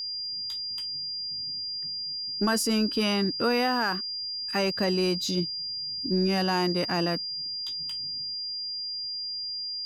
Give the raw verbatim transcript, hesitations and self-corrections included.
Masinke'en ɗo yaha haikaleji nyalande alat.